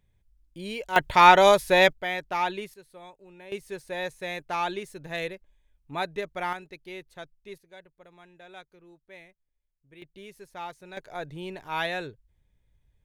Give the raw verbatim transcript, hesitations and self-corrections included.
ई अठारह सए पैंतालीस सँ उन्नैस सए सैंतालीस धरि मध्य प्रांत के छत्तीसगढ़ प्रमण्डलक रूपेँ ब्रिटिश शासनक अधीन आयल।